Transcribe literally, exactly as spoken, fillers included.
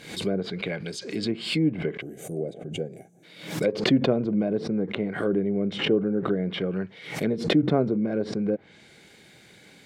medicine cabinets is a huge victory for West Virginia. That's two tons of medicine that can't hurt anyone's children or grandchildren, and it's two tons of medicine that